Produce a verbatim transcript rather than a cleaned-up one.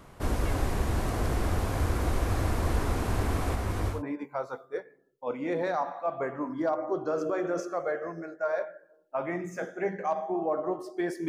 वो नहीं दिखा सकते। और ये है आपका बेडरूम, ये आपको दस बाई दस का बेडरूम मिलता है। अगेन सेपरेट आपको वार्डरोब स्पेस